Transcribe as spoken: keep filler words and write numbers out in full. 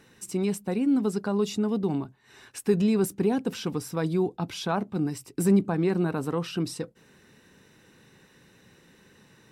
в стене старинного заколоченного дома, стыдливо спрятавшего свою обшарпанность за непомерно разросшимся